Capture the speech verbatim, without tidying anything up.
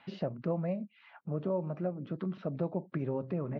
शब्दों में वो जो मतलब जो तुम शब्दों को पिरोते हो ना